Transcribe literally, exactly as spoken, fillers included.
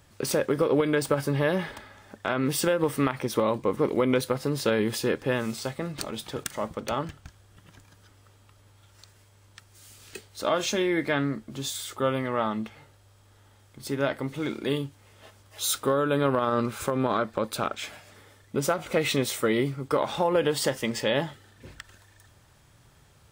So we've got the Windows button here. Um, it's available for Mac as well, but we've got the Windows button, so you'll see it appear in a second. I'll just tilt the tripod down. So I'll show you again, just scrolling around. You can see that completely scrolling around from my iPod Touch. This application is free. We've got a whole load of settings here.